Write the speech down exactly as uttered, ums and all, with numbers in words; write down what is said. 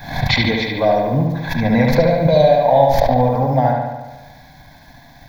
hűségesé válunk ilyen értelemben, akkor román